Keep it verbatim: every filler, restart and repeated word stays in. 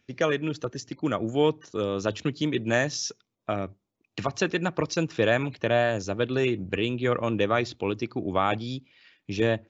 říkal jednu statistiku na úvod, začnu tím i dnes. dvacet jedna procent firem, které zavedly Bring Your Own Device politiku, uvádí, že